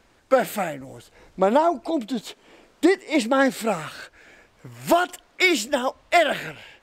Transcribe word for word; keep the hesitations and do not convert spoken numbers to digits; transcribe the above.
bij Feyenoord. Maar nou komt het. Dit is mijn vraag. Wat is nou erger?